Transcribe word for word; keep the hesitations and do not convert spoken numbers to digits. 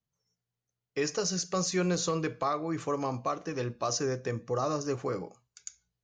Estas expansiones son de pago y forman parte del pase de temporadas de juego.